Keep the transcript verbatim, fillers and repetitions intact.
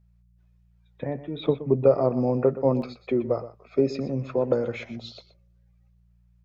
Statues of Buddha are mounted on the stupa, facing in four directions.